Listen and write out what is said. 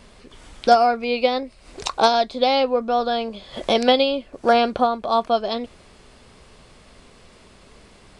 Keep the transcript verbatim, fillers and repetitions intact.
the R V again. Uh, today we're building a mini ram pump off of engine.